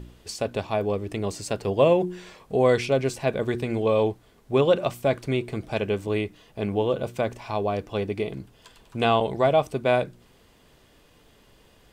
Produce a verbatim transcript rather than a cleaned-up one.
set to high while everything else is set to low? Or should I just have everything low? Will it affect me competitively, and will it affect how I play the game? Now, right off the bat,